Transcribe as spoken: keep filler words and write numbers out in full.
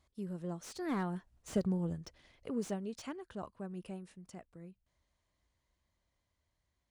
"You have lost an hour," said Morland. "It was only ten o'clock when we came from Tetbury."